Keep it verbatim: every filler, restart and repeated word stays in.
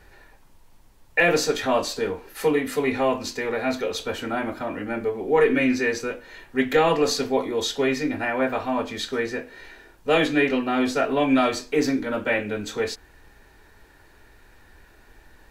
Ever such hard steel, fully fully hardened steel. It has got a special name, I can't remember, but what it means is that regardless of what you're squeezing and however hard you squeeze it, those needle nose, that long nose, isn't going to bend and twist.